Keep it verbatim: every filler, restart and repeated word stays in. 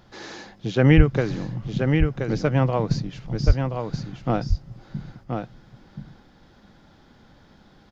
J'ai jamais eu l'occasion. J'ai jamais eu l'occasion. Mais ça viendra aussi, je pense. Mais ça viendra aussi, je pense. Ouais. Ouais.